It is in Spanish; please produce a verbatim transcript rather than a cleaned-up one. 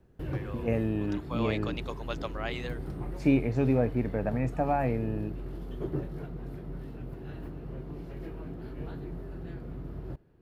Pero el, un juego el... icónico como el Tomb Raider. Sí, eso te iba a decir, pero también estaba el...